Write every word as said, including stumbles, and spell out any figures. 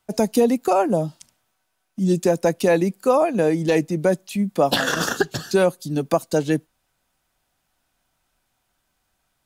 Attaqué à l'école. Il était attaqué à l'école. Il a été battu par un instituteur qui ne partageait pas